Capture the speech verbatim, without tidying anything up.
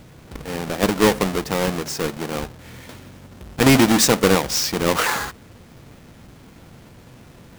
And I had a girlfriend at the time that said, you know, I need to do something else, you know.